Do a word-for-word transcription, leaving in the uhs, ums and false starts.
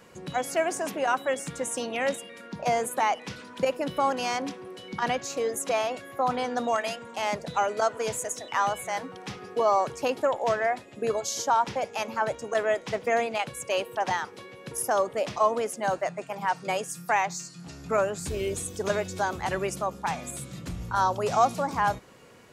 Our services we offer to seniors is that they can phone in on a Tuesday, phone in the morning, and our lovely assistant, Allison, will take their order, we will shop it and have it delivered the very next day for them. So they always know that they can have nice, fresh groceries delivered to them at a reasonable price. Uh, we also have